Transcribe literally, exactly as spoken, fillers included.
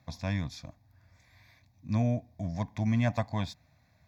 остается. Ну, вот у меня такое